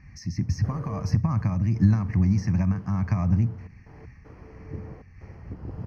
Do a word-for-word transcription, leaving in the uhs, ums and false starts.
C'est, c'est, c'est, pas encore, c'est pas encadrer l'employé, c'est vraiment encadrer